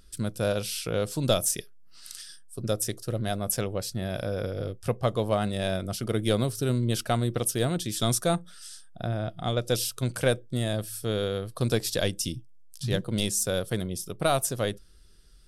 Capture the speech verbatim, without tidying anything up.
Mieliśmy też fundację. Fundację, która miała na celu właśnie e, propagowanie naszego regionu, w którym mieszkamy i pracujemy, czyli Śląska, e, ale też konkretnie w, w kontekście I T, czyli jako miejsce, fajne miejsce do pracy,